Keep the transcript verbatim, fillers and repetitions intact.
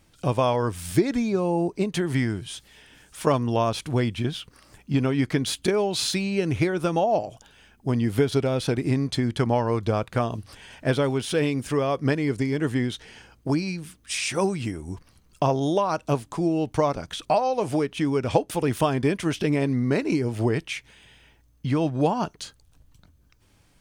of our video interviews from Lost Wages. You know, you can still see and hear them all when you visit us at into tomorrow dot com. As I was saying throughout many of the interviews, we show you a lot of cool products, all of which you would hopefully find interesting and many of which you'll want.